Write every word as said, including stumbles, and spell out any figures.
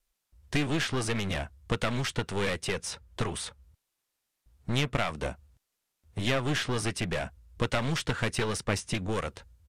Ты вышла за меня, потому что твой отец – трус. Неправда. Я вышла за тебя, потому что хотела спасти город,